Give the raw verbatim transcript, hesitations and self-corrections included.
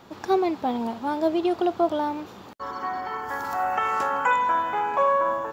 Comment பண்ணுங்கள். வாங்க வீடியோக்குள்ளே போகலாம்.